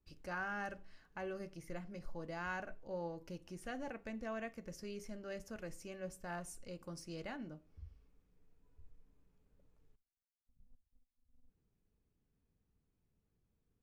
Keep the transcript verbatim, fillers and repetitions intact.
modificar, algo que quisieras mejorar o que quizás de repente ahora que te estoy diciendo esto recién lo estás eh, considerando.